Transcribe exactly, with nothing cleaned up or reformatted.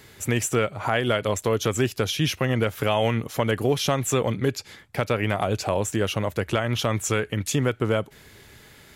Das nächste Highlight aus deutscher Sicht, das Skispringen der Frauen von der Großschanze und mit Katharina Althaus, die ja schon auf der kleinen Schanze im Teamwettbewerb